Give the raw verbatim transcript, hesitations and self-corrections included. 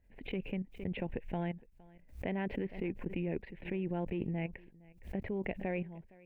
the chicken and chop it fine. Then add to the soup with the yolks of three well-beaten eggs. Let all get very hot.